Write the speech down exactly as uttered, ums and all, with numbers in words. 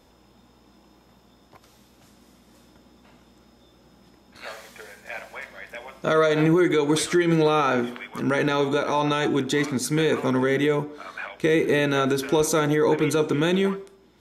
Alright, and here we go. We're streaming live. And right now we've got All Night with Jason Smith on the radio. Okay, and uh, this plus sign here opens up the menu.